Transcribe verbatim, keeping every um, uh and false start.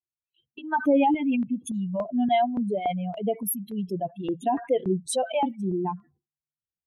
Il materiale riempitivo non è omogeneo ed è costituito da pietra, terriccio e argilla.